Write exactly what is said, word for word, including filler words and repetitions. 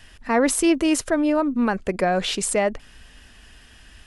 "I received these from you a month ago," she said.